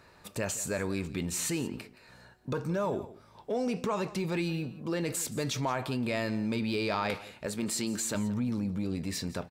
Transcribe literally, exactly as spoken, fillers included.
tests that we've been seeing. But no, only productivity, Linux benchmarking, and maybe A I has been seeing some really, really decent up